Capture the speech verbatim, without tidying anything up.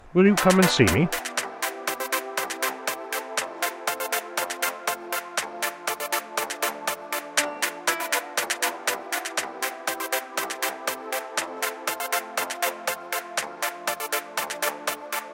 Will you come and see me?